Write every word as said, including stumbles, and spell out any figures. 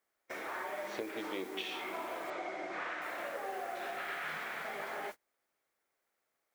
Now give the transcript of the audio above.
simplesmente